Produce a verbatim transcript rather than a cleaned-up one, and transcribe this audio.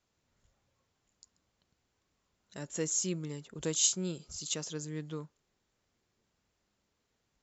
отсоси блядь уточни сейчас разведу